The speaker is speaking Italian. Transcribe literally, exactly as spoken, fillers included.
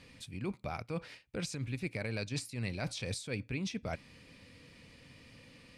sviluppato per semplificare la gestione e l'accesso ai principali